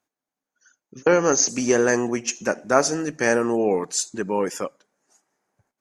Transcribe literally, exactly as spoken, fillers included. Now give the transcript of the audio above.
There must be a language that doesn't depend on words, the boy thought.